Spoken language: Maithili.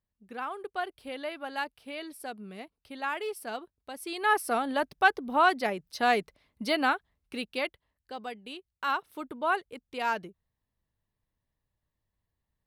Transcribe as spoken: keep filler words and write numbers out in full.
ग्राउण्ड पर खेलय बला खेलसबमे खिलाड़ीसब पसीनासँ लथपथ भऽ जाइत छथि जेना क्रिकेट, कबड्डी आ फुटबॉल इत्यादि।